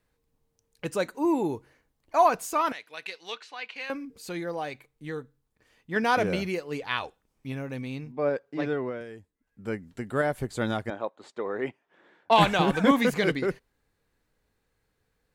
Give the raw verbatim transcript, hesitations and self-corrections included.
it's like, ooh, oh, it's Sonic. Like, it looks like him. So you're like, you're, you're not yeah. immediately out. You know what I mean? But like, either way, the, the graphics are not going to help the story. Oh, no, the movie's going to be...